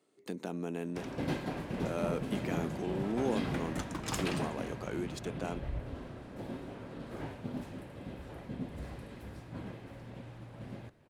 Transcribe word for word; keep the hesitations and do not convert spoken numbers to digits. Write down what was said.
Sitten tämmönen ö, ikään kuin luonnon jumala, joka yhdistetään